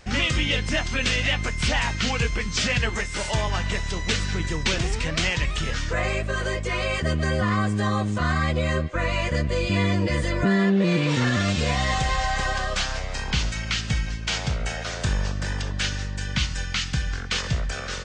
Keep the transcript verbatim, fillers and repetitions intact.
Maybe a definite epitaph would have been generous. For all I get to whisper your will is Connecticut. Pray for the day that the lies don't find you. Pray that the end isn't right behind you.